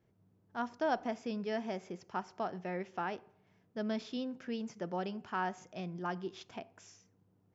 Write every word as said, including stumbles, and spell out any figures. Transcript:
after a passenger has his passport verified the machine prints the boarding pass and luggage tags